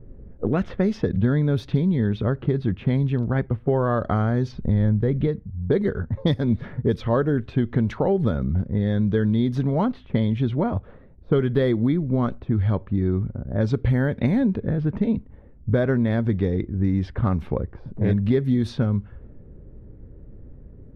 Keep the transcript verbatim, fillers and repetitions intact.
let's face it, during those teen years, our kids are changing right before our eyes, and they get bigger, and it's harder to control them, and their needs and wants change as well. So today, we want to help you as a parent and as a teen better navigate these conflicts and give you some